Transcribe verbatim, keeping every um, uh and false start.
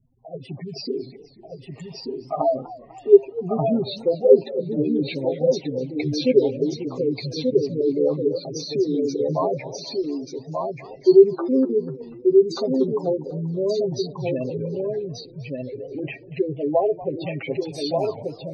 As you can see, as you can see, uh, it reduced the weight of the original instrument considerably, considerably on this series of modules. Series of modules. It included, it included something called a noise generator, noise generator, which gave a lot of potential to sound.